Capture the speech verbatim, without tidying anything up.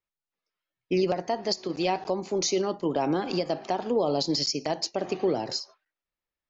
Llibertat d'estudiar com funciona el programa i adaptar-lo a les necessitats particulars.